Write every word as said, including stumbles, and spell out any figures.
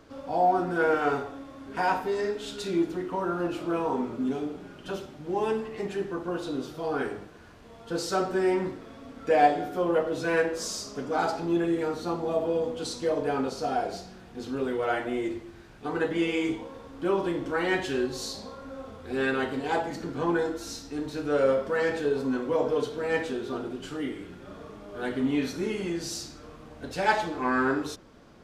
All in the half inch to three quarter inch realm. You know, just one entry per person is fine. Just something that you feel represents the glass community on some level, just scaled down to size is really what I need. I'm going to be building branches, and I can add these components into the branches and then weld those branches onto the tree. And I can use these attachment arms